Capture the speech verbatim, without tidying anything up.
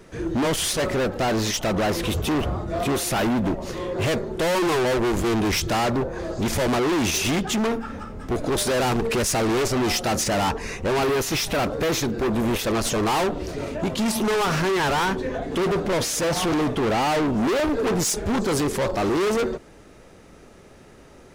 Nossos secretários estaduais que tinham, tinham saído retornam ao governo do Estado de forma legítima, por considerarmos que essa aliança no Estado do Ceará é uma aliança estratégica do ponto de vista nacional e que isso não arranhará todo o processo eleitoral, mesmo com disputas em Fortaleza.